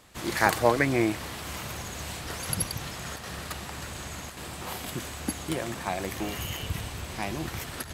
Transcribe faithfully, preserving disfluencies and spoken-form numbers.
ขาดทอกได้ไงเฮียมันถ่ายอะไรกูถ่ายนู่น